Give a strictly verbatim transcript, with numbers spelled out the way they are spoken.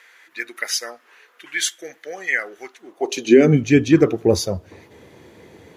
de educação, tudo isso compõe o cotidiano e o dia a dia da população.